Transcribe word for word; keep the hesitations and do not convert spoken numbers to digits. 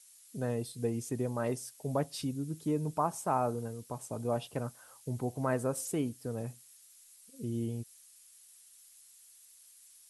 né? Isso daí seria mais combatido do que no passado, né? No passado eu acho que era um pouco mais aceito, né? E